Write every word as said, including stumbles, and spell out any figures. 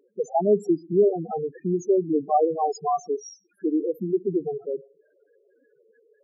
Es handelt sich hier um eine Krise globalen Ausmaßes für die öffentliche Gesundheit.